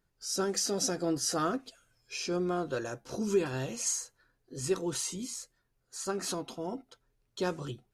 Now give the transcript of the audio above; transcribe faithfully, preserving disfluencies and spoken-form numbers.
cinq cent cinquante-cinq chemin de la Prouveiresse, zéro six, cinq cent trente Cabris